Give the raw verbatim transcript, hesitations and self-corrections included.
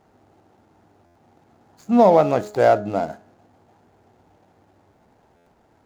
Снова ночь ты одна.